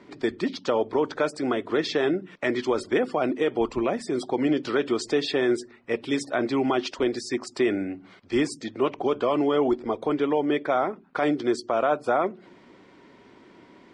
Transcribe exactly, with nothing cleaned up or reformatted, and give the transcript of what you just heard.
the digital broadcasting migration, and it was therefore unable to license community radio stations at least until March twenty sixteen. This did not go down well with Makonde lawmaker Kindness Paradza,